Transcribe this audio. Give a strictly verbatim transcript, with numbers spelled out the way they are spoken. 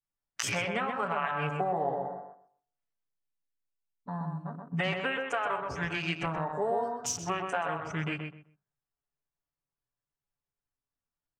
개념은 아니고 어, 네 글자로 불리기도 하고 두 글자로 불리기도